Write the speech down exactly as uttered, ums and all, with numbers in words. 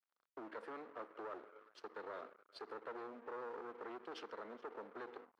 Ubicación actual, soterrada. Se trata de un pro- de proyecto de soterramiento completo.